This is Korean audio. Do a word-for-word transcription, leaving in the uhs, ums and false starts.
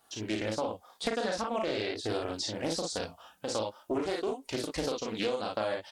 준비를 해서 최근에 삼월에 제가 런칭을 했었어요. 그래서 올해도 계속해서 좀 이어나갈